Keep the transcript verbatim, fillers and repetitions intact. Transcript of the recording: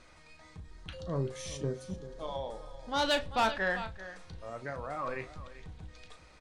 Oh shit. Oh. Motherfucker. Uh, I've got rally.